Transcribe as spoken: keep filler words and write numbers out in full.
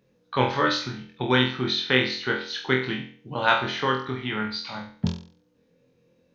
Conversely, a wave whose phase drifts quickly will have a short coherence time.